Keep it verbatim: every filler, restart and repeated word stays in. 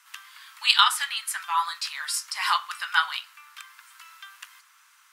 We also need some volunteers to help with the mowing.